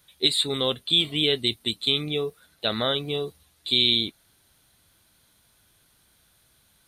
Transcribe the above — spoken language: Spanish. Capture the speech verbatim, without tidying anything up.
Es una orquídea de pequeño tamaño que